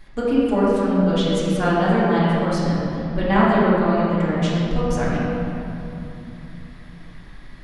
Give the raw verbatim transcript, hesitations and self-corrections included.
Looking forth from the bushes, he saw another line of horsemen, but now they were going in the direction of Pope's army.